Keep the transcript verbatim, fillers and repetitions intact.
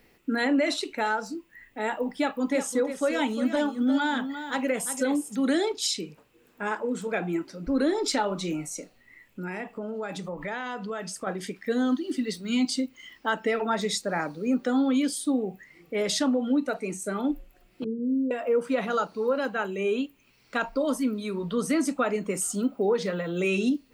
Né? Neste caso, é, o que aconteceu, que aconteceu foi ainda, foi ainda uma, uma agressão, agressão durante a, o julgamento, durante a audiência, né? Com o advogado a desqualificando, infelizmente, até o magistrado. Então, isso é, chamou muita atenção e eu fui a relatora da lei quatorze mil duzentos e quarenta e cinco, hoje ela é lei,